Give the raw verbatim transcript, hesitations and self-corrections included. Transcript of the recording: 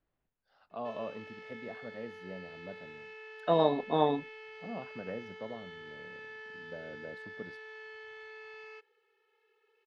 آه، آه، أنتِ بتحبي أحمد عز يعني عامةً يعني. آه، آه. آه، أحمد عز طبعًا ده ده super st